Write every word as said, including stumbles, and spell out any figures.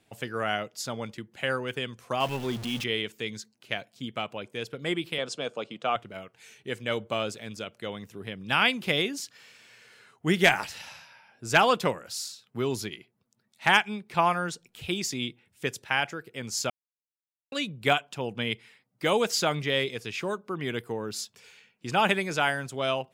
I'll figure out someone to pair with him, probably D J if things can't keep up like this, but maybe Cam Smith, like you talked about, if no buzz ends up going through him. nine Ks, we got Zalatoris, Will Z, Hatton, Connors, Casey, Fitzpatrick, and Sung. Gut told me, go with Sung Jae. It's a short Bermuda course. He's not hitting his irons well.